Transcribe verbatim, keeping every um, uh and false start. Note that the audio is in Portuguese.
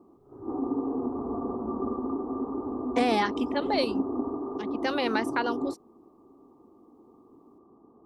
É, aqui também. Aqui também, mas cada um com